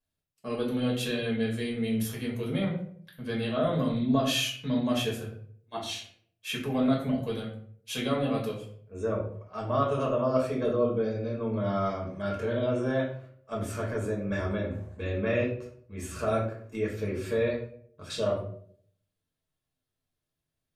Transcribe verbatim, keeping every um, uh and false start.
הרבה דמויות שמביאים ממשחקים קודמים, ונראה ממש ממש יפה. ממש. שיפור ענק מהקודם, שגם נראה טוב. זהו, אמרת את הדבר הכי גדול בעינינו מה, מהטריילר הזה, המשחק הזה מהמם. באמת, משחק יפהפה. עכשיו,